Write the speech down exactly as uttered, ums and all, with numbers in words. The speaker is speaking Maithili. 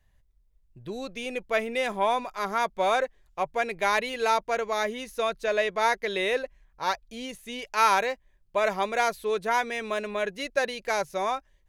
दू दिन पहिने हम अहाँ पर अपन गाड़ी लापरवाहीसँ चलयबाक लेल आ ई सी आर पर हमरा सोझाँमे मनमर्जी तरीकासँ